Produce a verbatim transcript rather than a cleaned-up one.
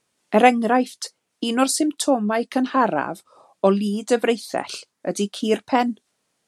Er enghraifft, un o'r symptomau cynharaf o lyd y fraethell ydy cur pen.